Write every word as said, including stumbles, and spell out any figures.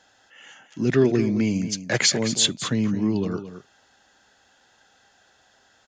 Literally means excellent supreme ruler.